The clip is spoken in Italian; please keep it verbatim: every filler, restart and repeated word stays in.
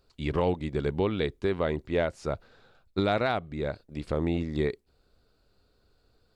i roghi delle bollette, va in piazza la rabbia di famiglie